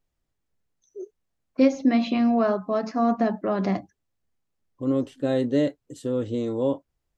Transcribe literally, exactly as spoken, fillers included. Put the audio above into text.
This machine will bottle the product. この機械で商品を